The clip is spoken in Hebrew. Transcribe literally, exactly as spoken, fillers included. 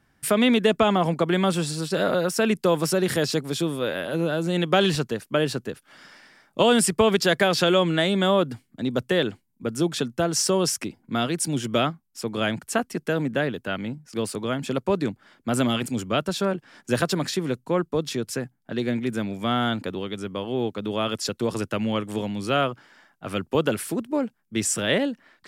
לפעמים מדי פעם אנחנו מקבלים משהו שעושה לי טוב, עושה לי חשק, ושוב, אז, אז הנה, בא לי לשתף, בא לי לשתף. אורן יוסיפוביץ' היקר, שלום, נעים מאוד, אני בתל, בת זוג של טל סורסקי, מעריץ מושבע, סוגריים, קצת יותר מדי לטעמי, סגור סוגריים, של הפודיום. מה זה מעריץ מושבע, אתה שואל? זה אחד שמקשיב לכל פוד שיוצא. הליגה האנגלית זה מובן, כדורגל זה ברור, כדור הארץ שטוח זה תמוה על גבור המוזר, אבל פוד על פוטבול? בישראל?